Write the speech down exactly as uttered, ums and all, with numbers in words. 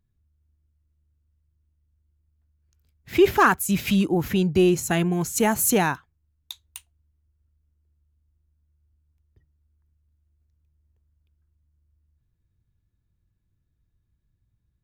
FIFA ti fi òfin de Simon Siasia.